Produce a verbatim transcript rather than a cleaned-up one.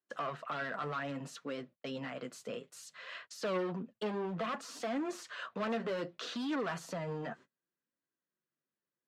of our alliance with the United States. So in that sense, one of the key lessons